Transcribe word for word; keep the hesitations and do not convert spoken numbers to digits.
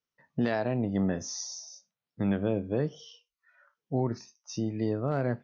Leɛra n gma-s n baba-k ur tettiliḍ ara fell-as.